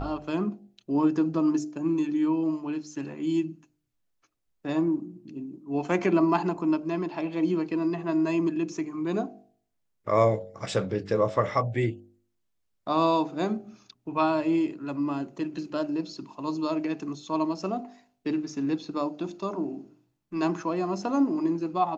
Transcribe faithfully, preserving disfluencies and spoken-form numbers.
آه فاهم، وتفضل مستني اليوم ولبس العيد، فاهم. وفاكر لما احنا كنا بنعمل حاجة غريبة كده، ان احنا ننيم اللبس جنبنا. اه عشان بتبقى فرحان بيه. اه فاهم. وبقى ايه لما تلبس بقى اللبس، خلاص بقى رجعت من الصالة مثلا، تلبس اللبس بقى وبتفطر وننام شوية مثلا، وننزل بقى